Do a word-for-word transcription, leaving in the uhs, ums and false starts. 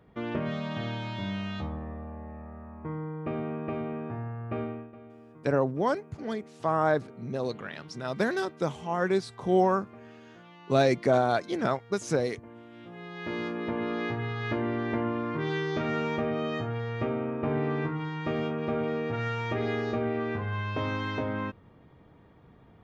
that are one point five milligrams. Now, they're not the hardest core, like, uh, you know, let's say